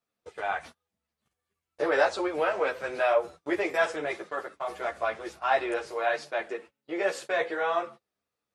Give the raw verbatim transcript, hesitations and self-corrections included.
track. Anyway, that's what we went with, and uh, we think that's going to make the perfect pump track bike. At least I do. That's the way I spec'd it. You guys spec your own.